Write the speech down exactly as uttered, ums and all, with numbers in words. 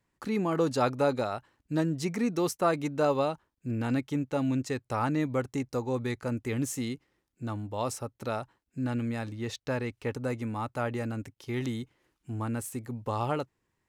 ನೌಕ್ರಿ ಮಾಡೋ ಜಾಗ್ದಾಗ ನನ್ ಜಿಗ್ರೀ ದೋસ્તાಗಿದ್ದಾವ ನನಕಿಂತ ಮುಂಚೆ ತಾನೇ ಬಡ್ತಿ ತಗೋಬೇಕಂತ್ ಎಣ್ಸಿ ನಮ್ ಬಾಸ್ ಹತ್ರ ನನ್ ಮ್ಯಾಲ್ ಎಷ್ಟರೇ ಕೆಟ್ದಾಗಿ ಮಾತಾಡ್ಯಾನಂತ್ ಕೇಳಿ ಮನಸ್ಸಿಗ್ ಭಾಳ.